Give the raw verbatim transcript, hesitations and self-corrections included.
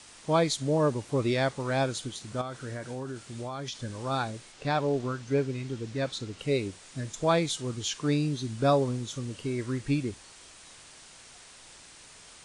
Twice more before the apparatus which the doctor had ordered from Washington arrived, cattle were driven into the depths of the cave, and twice were the screams and bellowings from the cave repeated.